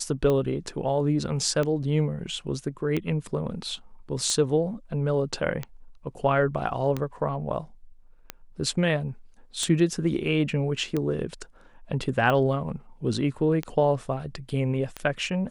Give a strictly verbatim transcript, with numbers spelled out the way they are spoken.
stability to all these unsettled humors was the great influence, both civil and military, acquired by Oliver Cromwell. This man, suited to the age in which he lived, and to that alone, was equally qualified to gain the affection